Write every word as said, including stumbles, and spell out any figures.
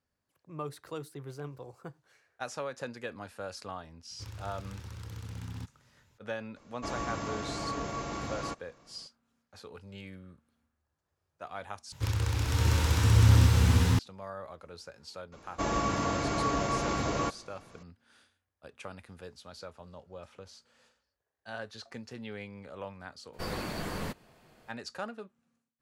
most closely resemble. That's how I tend to get my first lines. Um, but then once I had those sort of first bits, I sort of knew that I'd have to tomorrow. I got to set in stone the pattern, self-love stuff, and like trying to convince myself I'm not worthless. Uh, just continuing along that sort of thing. And it's kind of a